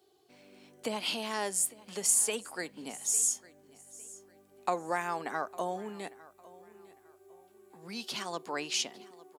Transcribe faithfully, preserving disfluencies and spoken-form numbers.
that has the sacredness around our own recalibration